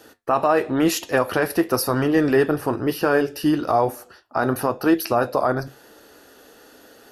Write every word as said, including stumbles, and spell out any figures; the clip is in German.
Dabei mischt er kräftig das Familienleben von Michael Thiel auf, einem Vertriebsleiter eines